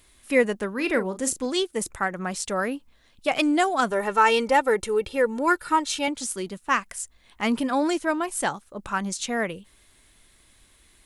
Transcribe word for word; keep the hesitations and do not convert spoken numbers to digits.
fear that the reader will disbelieve this part of my story, yet in no other have I endeavored to adhere more conscientiously to facts, and can only throw myself upon his charity.